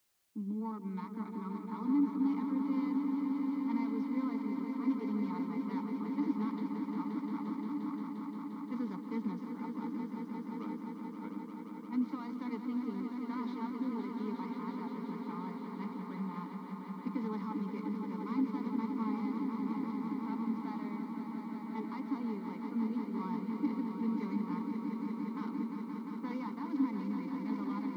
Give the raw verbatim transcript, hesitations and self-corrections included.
more macroeconomic elements than they ever did. And I was realizing it was kind of getting me out of my depth. Like, this is not just a self-help problem. This is a business problem. And so I started thinking, gosh, how cool would it be if I had that business knowledge and I could bring that? Because it would help me get into the mindset of my clients, solve problems better. And I tell you, like, from week one, it's been doing that. Um, so yeah, that was my main reason. There's a lot of